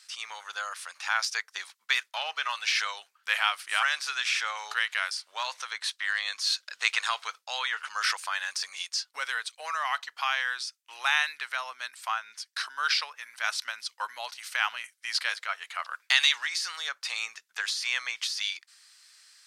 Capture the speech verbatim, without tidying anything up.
team over there are fantastic. They've been, all been on the show. They have, yeah. Friends of the show. Great guys. Wealth of experience. They can help with all your commercial financing needs. Whether it's owner-occupiers, land development funds, commercial investments, or multifamily, these guys got you covered. And they recently obtained their C M H C